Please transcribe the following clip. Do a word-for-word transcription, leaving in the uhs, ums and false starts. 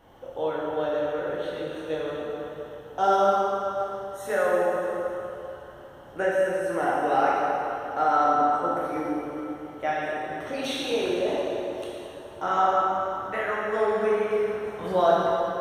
or whatever she's doing. Um, so, this is my vlog. Um, hope you guys appreciate it. Um, there will be vlog